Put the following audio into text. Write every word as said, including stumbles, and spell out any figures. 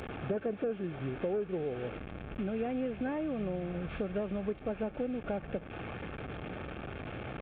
До конца жизни, того и другого. Ну, я не знаю, ну, что должно быть по закону как-то.